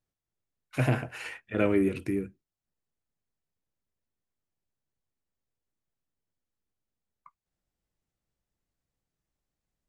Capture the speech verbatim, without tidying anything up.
Era muy divertido.